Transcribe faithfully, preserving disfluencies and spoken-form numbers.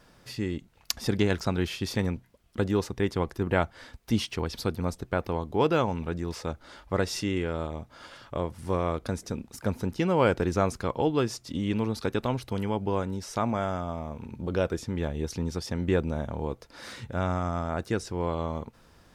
Сергей Александрович Есенин родился третьего октября тысяча восемьсот девяносто пятого года. Он родился в России, в Константиново, это Рязанская область. И нужно сказать о том, что у него была не самая богатая семья, если не совсем бедная. Вот. Отец его